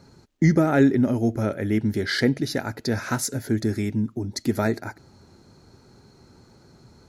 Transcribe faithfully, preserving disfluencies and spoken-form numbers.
Überall in Europa erleben wir schändliche Akte, hasserfüllte Reden und Gewaltakte.